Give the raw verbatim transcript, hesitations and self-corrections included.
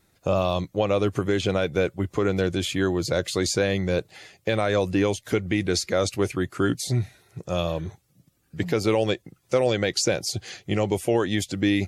Um, one other provision I, that we put in there this year was actually saying that N I L deals could be discussed with recruits, um, because it only that only makes sense. You know, before it used to be